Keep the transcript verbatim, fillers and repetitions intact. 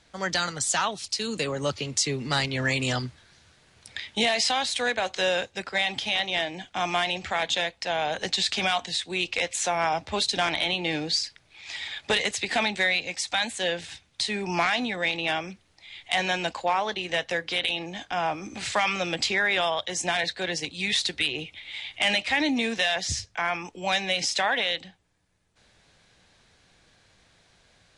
Somewhere down in the South, too, they were looking to mine uranium. Yeah, I saw a story about the, the Grand Canyon uh, mining project uh, that just came out this week. It's uh, posted on Any News. But it's becoming very expensive to mine uranium, and then the quality that they're getting um, from the material is not as good as it used to be. And they kind of knew this um, when they started